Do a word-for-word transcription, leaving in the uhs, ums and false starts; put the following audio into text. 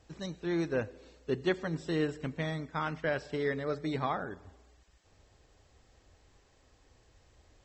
think through the, the differences, comparing contrasts here, and it would be hard.